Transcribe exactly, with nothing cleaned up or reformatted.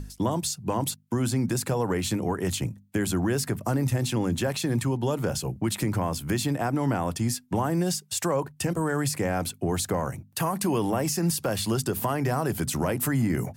lumps, bumps, bruising, discoloration, or itching. There's a risk of unintentional injection into a blood vessel, which can cause vision abnormalities, blindness, stroke, temporary scabs, or scarring. Talk to a licensed specialist to find out if it's right for you.